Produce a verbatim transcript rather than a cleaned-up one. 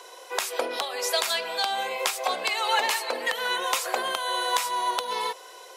Hỏi rằng anh ơi còn yêu em nữa không?